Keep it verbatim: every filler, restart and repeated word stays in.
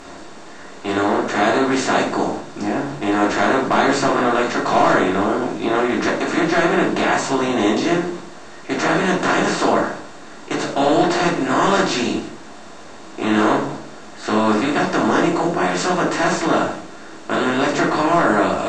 You know, try to recycle. Yeah. You know, try to buy yourself an electric car. You know, you know, you're if you're driving a gasoline engine, you're driving a dinosaur. It's old technology. You know, so if you got the money, go buy yourself a Tesla, an electric car, a